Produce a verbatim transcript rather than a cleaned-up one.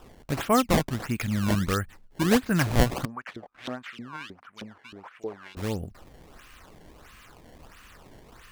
As far back as he can remember, he lived in a house from which his parents removed when he was four years old.